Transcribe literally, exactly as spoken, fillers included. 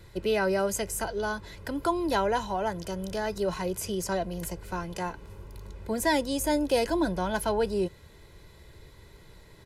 未必有休息室啦。咁工友呢，可能更加要喺廁所入面食飯㗎。本身係醫生嘅公民黨立法會議員